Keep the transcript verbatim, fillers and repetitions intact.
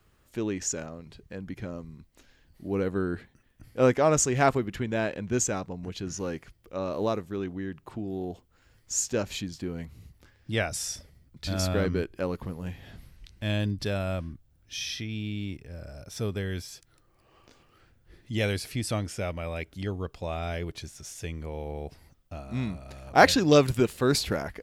Philly sound and become whatever. Like honestly, halfway between that and this album, which is like uh, a lot of really weird, cool stuff she's doing. Yes, to describe um, it eloquently. And um, she, uh, so there's, yeah, there's a few songs out I like. Your Reply, which is the single. Uh, mm. I actually loved the first track.